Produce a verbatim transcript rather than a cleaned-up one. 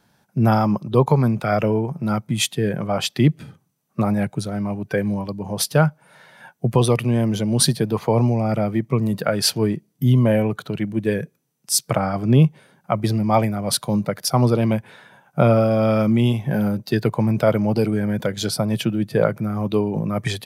nám do komentárov napíšte váš tip na nejakú zaujímavú tému alebo hostia. Upozorňujem, že musíte do formulára vyplniť aj svoj e-mail, ktorý bude správny, aby sme mali na vás kontakt. Samozrejme, my tieto komentáre moderujeme, takže sa nečudujte, ak náhodou napíšete